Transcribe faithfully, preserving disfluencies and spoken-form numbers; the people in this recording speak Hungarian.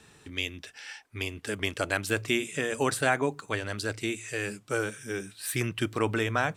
mint, mint, mint a nemzeti országok, vagy a nemzeti szintű problémák.